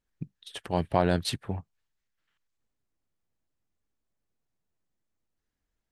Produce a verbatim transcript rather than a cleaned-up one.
Tu pourras me parler un petit peu.